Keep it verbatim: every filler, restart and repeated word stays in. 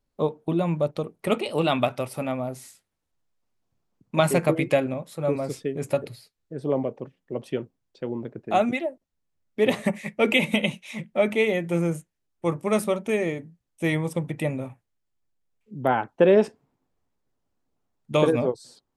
O Ulan Bator. Creo que Ulan Bator suena más, más Sí, a ju- capital, ¿no? Suena justo más sí. estatus. Es Ulaanbaatar, la opción segunda que te Ah, dije. mira, mira. Sí. Ok, ok, entonces, por pura suerte, seguimos compitiendo. Va, tres, Dos, tres, ¿no? dos.